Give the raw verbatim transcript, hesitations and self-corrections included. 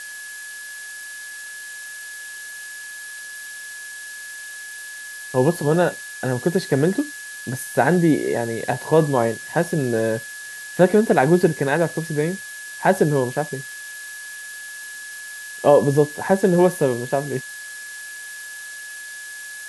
هو بُص، هو أنا أنا ما كنتش كمّلته، بس عندي يعني اعتقاد معيّن، حاسس إن فاكر أنت العجوز اللي كان قاعد على الكرسي باين؟ حاسس إن هو مش عارف ليه. آه بالضبط، حاسس إن هو السبب مش عارف ليه.